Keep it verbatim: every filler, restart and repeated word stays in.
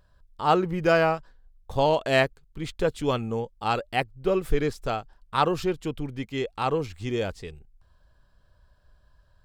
আল বিদায়া খ এক, পৃষ্ঠা চুয়ান্ন আর একদল ফেরেশতা আরশের চতুর্দিকে আরশ ঘিরে আছেন